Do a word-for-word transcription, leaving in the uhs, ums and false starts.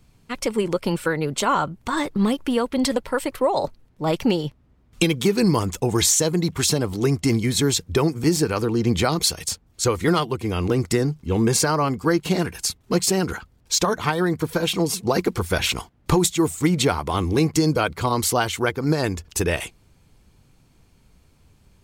Actively looking for a new job, but might be open to the perfect role, like me. In a given month, over seventy percent of LinkedIn users don't visit other leading job sites. So if you're not looking on LinkedIn, you'll miss out on great candidates like Sandra. Start hiring professionals like a professional. Post your free job on linkedin dot com slash recommend today.